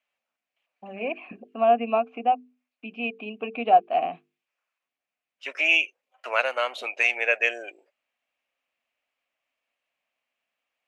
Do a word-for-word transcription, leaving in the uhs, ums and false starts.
अरे तुम्हारा दिमाग सीधा पीजी एटीन पर क्यों जाता है? क्योंकि तुम्हारा नाम सुनते ही मेरा दिल